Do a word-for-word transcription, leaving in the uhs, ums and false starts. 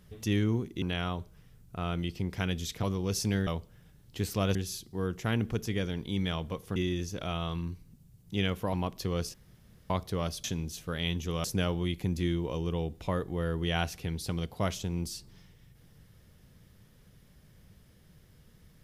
do now, um, you can kind of just call the listener. So just let us. We're trying to put together an email, but for is um, you know, for all them up to us, talk to us for Angelo. Now we can do a little part where we ask him some of the questions.